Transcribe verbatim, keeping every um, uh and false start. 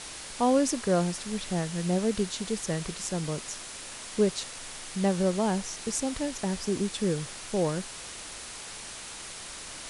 Always a girl has to pretend, or never did she descend to dissemblance, which, nevertheless, is sometimes absolutely true, for